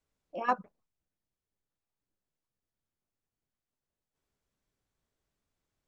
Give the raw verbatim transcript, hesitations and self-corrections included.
É a-